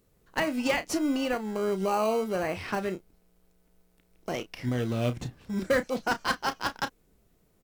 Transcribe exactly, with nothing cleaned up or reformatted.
I've yet to meet a Merlot that I haven't, like... Merloved? Merlot.